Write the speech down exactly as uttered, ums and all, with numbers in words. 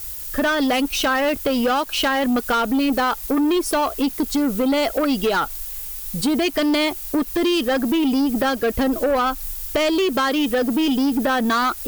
खरा लैंकशायर ते यार्कशायर मकाबलें दा उन्नी सौ इक च विलय होई गेआ, जिदे कन्नै उत्तरी रग्बी लीग दा गठन होआ। पैह्ली बारी रग्बी लीग दा नांऽ